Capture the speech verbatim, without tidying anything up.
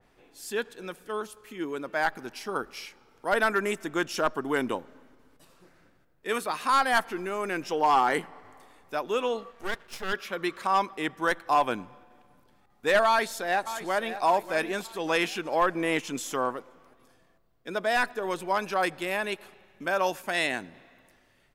Sit in the first pew in the back of the church, right underneath the Good Shepherd window. It was a hot afternoon in July. That little brick church had become a brick oven. There I sat, sweating out that installation ordination servant. In the back, there was one gigantic metal fan.